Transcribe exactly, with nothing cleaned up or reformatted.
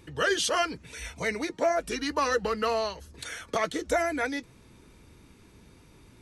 Vibration. When we party, the bar burn off. Pack it on and it